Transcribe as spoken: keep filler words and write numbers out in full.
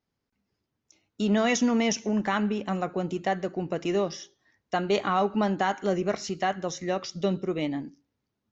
I no és només un canvi en la quantitat de competidors, també ha augmentat la diversitat dels llocs d'on provenen.